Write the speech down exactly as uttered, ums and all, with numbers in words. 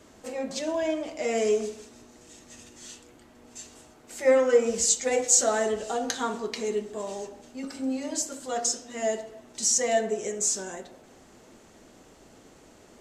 If you're doing a fairly straight-sided, uncomplicated bowl, you can use the Flexipad to sand the inside.